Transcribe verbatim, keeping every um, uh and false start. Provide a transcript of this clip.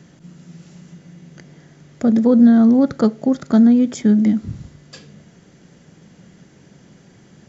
подводная лодка куртка на ютубе